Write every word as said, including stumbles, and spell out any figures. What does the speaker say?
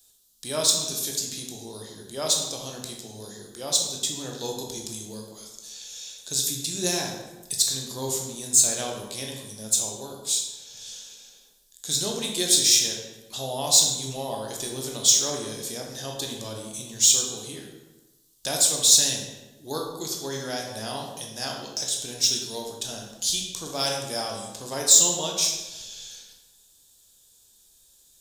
Be awesome with the fifty people who are here. Be awesome with the one hundred people who are here. Be awesome with the two hundred local people you work with. Because if you do that, it's going to grow from the inside out organically, and that's how it works. Because nobody gives a shit how awesome you are if they live in Australia if you haven't helped anybody in your circle here. That's what I'm saying. Work with where you're at now, and that will exponentially grow over time. Keep providing value. Provide so much